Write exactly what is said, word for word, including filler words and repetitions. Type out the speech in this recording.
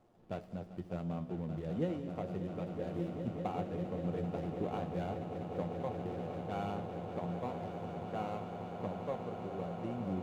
Basnas bisa mampu membiayai fasilitas dari I P A dari pemerintah itu ada contoh D S K, contoh S K, contoh perguruan tinggi,